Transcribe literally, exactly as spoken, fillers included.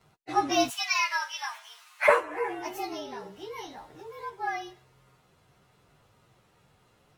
वो बेच के नया डॉगी लाऊंगी। अच्छा नहीं लाऊंगी, नहीं लाऊंगी मेरा भाई।